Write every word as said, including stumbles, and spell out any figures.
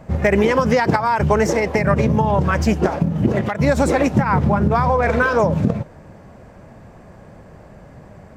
Terminemos de acabar con ese terrorismo machista. El Partido Socialista, cuando ha gobernado